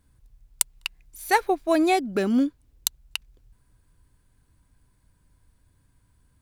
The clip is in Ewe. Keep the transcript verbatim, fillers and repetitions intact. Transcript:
Seƒoƒo nye gbemu.